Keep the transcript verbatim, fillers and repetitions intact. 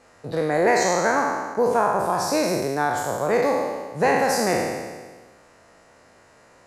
Το τριμελές όργανο που θα αποφασίζει την άρση του απορρίτου δεν θα συμμετέχει.